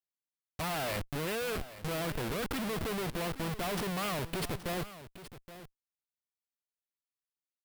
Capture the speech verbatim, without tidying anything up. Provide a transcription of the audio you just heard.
Hi, we're Blanca. Where could we walk one thousand miles just to